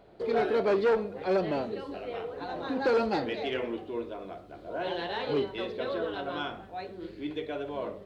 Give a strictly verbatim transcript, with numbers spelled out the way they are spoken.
Che la travagliamo alla mano, tutta alla mano. Mettire un luttore dalla, dalla Rai, sì, e scacciare alla mano, quindi cada volta.